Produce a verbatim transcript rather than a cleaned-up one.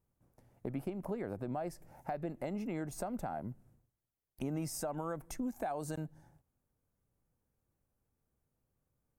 It became clear that the mice had been engineered sometime in the summer of two thousand